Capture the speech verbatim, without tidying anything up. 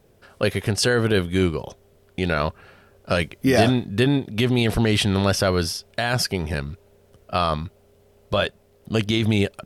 like a conservative Google, you know, like yeah. didn't didn't give me information unless I was asking him, um, but like gave me